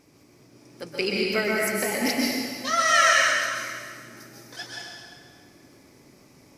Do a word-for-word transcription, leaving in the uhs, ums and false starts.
The baby bird is fed.